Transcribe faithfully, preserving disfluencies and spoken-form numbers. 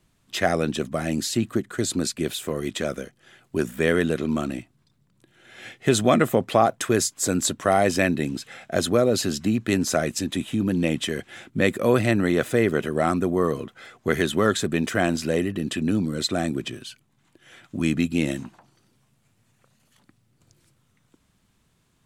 challenge of buying secret Christmas gifts for each other with very little money. His wonderful plot twists and surprise endings, as well as his deep insights into human nature, make O. Henry a favorite around the world, where his works have been translated into numerous languages. We begin.